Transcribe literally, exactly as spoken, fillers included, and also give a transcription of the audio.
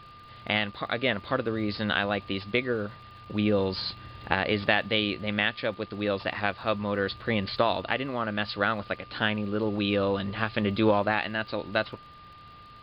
And par again, part of the reason I like these bigger wheels uh, is that they, they match up with the wheels that have hub motors pre-installed. I didn't want to mess around with like a tiny little wheel and having to do all that, and that's, a, that's what